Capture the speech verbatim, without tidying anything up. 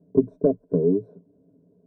would stop those